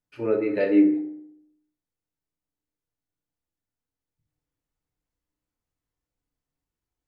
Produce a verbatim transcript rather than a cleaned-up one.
الصورة دي تقريبا.